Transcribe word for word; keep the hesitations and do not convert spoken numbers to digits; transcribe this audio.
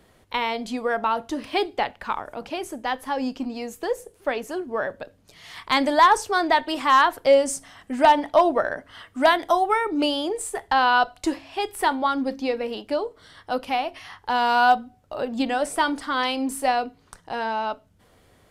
and you were about to hit that car. Okay, so that's how you can use this phrasal verb. And the last one that we have is run over. Run over means uh, to hit someone with your vehicle. Okay, uh, you know, sometimes uh, uh,